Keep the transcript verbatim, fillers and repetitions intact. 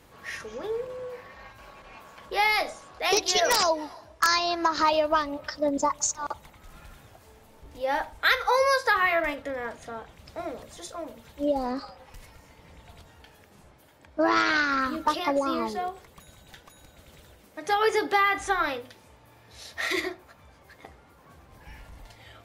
Swing. Yes, thank Did you. Did you know I am a higher rank than Zaxxot? Yep, I'm almost a higher rank than Zaxxot. Almost, just almost. Yeah. Wow, you can't see yourself? That's always a bad sign.